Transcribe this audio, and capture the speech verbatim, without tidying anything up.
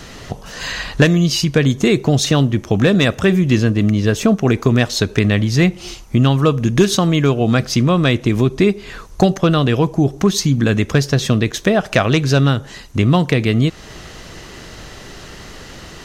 La municipalité est consciente du problème et a prévu des indemnisations pour les commerces pénalisés. Une enveloppe de deux cent mille euros maximum a été votée, comprenant des recours possibles à des prestations d'experts, car l'examen des manques à gagner